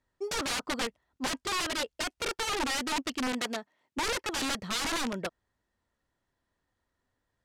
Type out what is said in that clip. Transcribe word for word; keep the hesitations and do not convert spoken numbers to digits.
എന്റെ വാക്കുകൾ മറ്റുള്ളവരെ എത്രത്തോളം വേദനിപ്പിക്കുന്നുണ്ടെന്ന് നിനക്ക് വല്ല ധാരണയുമുണ്ടോ?